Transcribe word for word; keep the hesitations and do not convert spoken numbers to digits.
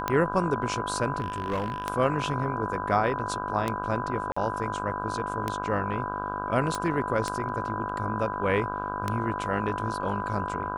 Hereupon the bishop sent him to Rome, furnishing him with a guide and supplying plenty of all things requisite for his journey, earnestly requesting that he would come that way when he returned into his own country.